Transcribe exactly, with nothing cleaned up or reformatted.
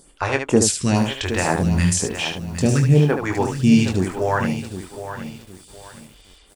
I have just flashed a Dad a message telling him that we will heed his warning.